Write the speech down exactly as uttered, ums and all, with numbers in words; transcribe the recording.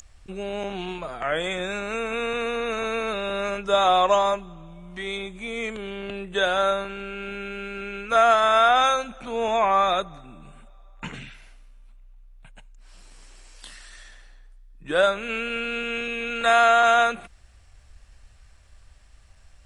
هم عند ربهم جنات عدن جنات